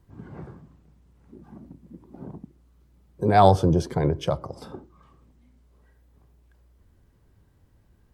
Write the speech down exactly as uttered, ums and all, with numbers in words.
And Allison just kind of chuckled.